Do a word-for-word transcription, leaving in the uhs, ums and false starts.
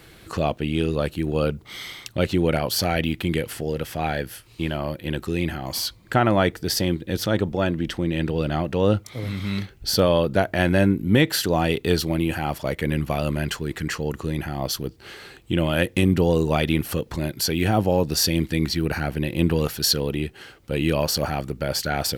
Clop of you like you would like you would outside. You can get four to five, you know, in a greenhouse. Kind of like the same, it's like a blend between indoor and outdoor. Mm-hmm. So that, and then mixed light is when you have like an environmentally controlled greenhouse with, you know, an indoor lighting footprint. So you have all the same things you would have in an indoor facility, but you also have the best asset